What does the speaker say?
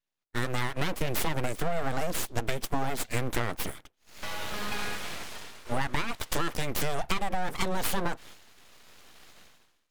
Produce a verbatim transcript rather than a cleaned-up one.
and their nineteen seventy-three release, The Beach Boys in Concert. We're back talking to editor of Endless Summer,